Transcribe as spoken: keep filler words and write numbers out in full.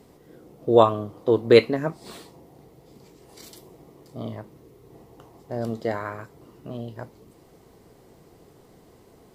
ห่วงตูดเบ็ดนะครับนี่ครับเริ่มจากนี่ครับ